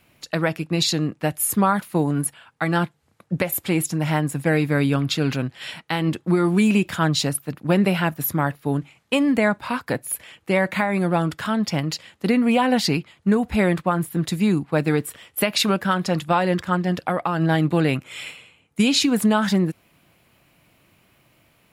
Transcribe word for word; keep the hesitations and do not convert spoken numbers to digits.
a recognition that smartphones are not best placed in the hands of very, very young children. And we're really conscious that when they have the smartphone in their pockets, they're carrying around content that in reality no parent wants them to view, whether it's sexual content, violent content or online bullying. The issue is not in the